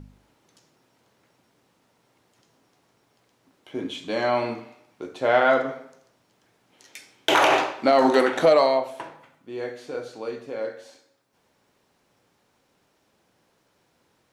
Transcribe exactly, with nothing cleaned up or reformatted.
Pinch down the tab. Now we're going to cut off the excess latex.